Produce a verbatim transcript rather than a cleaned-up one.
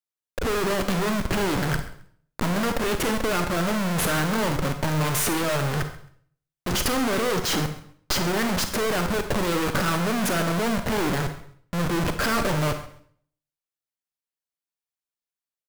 Kuteera eby'omupiira hamwe n'okureeta enkurakurana omu muzaano ogwo omu nsi yoona. Ekitongore eki kiriyo nikiteeraho kureebeka ngu omuzaano gw'omupiira niguhika omu